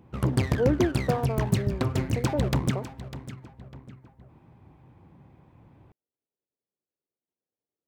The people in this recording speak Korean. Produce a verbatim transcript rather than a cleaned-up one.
올릴까라는 생각이 든다?